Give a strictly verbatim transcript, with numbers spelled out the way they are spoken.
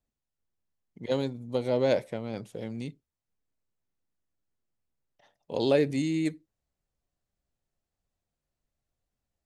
جامد بغباء كمان، فاهمني؟ والله دي